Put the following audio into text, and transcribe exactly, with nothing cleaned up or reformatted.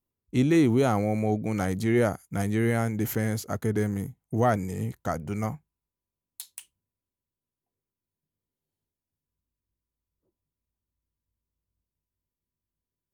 Ilé-ìwé àwọn ọmọ ogun Nàìjíríà Nigerian Defence Academy wà ní Kaduna.